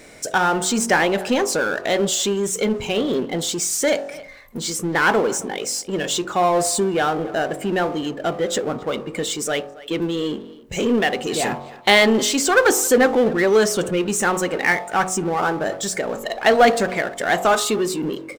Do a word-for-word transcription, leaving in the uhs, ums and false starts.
Um, she's dying of cancer, and she's in pain, and she's sick, and she's not always nice. You know, she calls Soo Young, uh, the female lead, a bitch at one point because she's like, give me pain medication. Yeah. And she's sort of a cynical realist, which maybe sounds like an oxymoron, but just go with it. I liked her character. I thought she was unique.